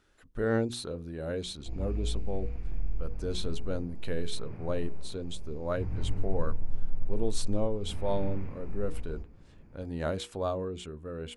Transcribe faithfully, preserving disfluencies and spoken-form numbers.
Appearance of the ice is noticeable, but this has been the case of late since the light is poor. Little snow has fallen or drifted, and the ice flowers are very